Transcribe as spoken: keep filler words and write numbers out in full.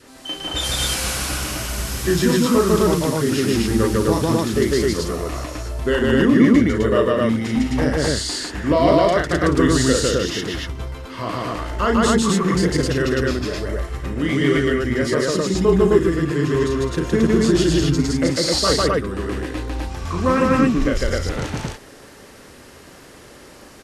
Did you discover the location of the Quantum Then you need to know about B T S, Blood Tactical Research Station. I'm Superintendent Executive. We here at B T S are seeking motivated individuals to take positions in these exciting careers. Grind tester.